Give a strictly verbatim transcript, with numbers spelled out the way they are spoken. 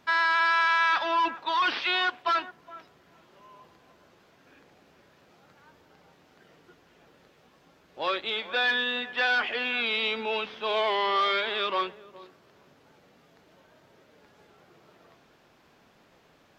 كشطت وإذا الجحيم سعرت